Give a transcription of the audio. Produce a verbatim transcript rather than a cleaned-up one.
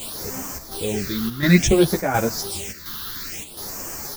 All the many terrific artists